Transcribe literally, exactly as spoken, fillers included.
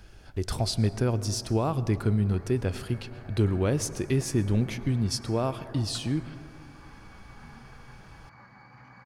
les transmetteurs d'histoire des communautés d'Afrique de l'Ouest, et c'est donc une histoire issue